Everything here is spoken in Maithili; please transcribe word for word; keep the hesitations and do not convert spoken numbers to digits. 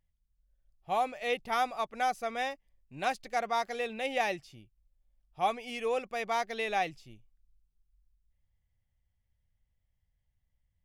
हम एहिठाम अपना समय नष्ट करबाक लेल नहि आयल छी! हम ई रोल पयबाक लेल आयल छी।